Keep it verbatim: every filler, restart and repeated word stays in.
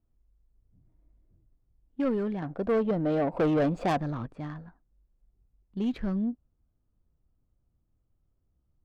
又有两个多月没有回原下的老家了，离城